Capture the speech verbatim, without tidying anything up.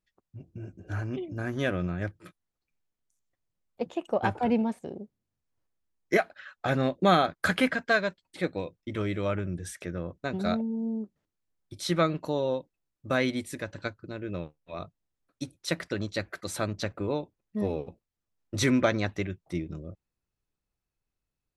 なん、なんやろな、やっぱ、え、結構当たなんか、ります？いや、あの、まあ、かけ方が結構いろいろあるんですけど、なうんか、ーん。一番こう、倍率が高くなるのは、いっ着とに着とさん着を、はい。こう、順番に当てるっていうのが、